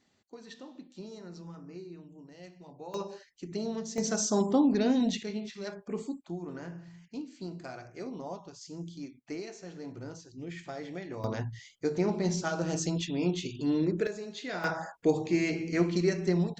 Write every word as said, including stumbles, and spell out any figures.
Coisas tão pequenas, uma meia, um boneco, uma bola, que tem uma sensação tão grande que a gente leva para o futuro, né? Enfim, cara, eu noto assim que ter essas lembranças nos faz melhor, né? Eu tenho pensado recentemente em me presentear, porque eu queria ter muito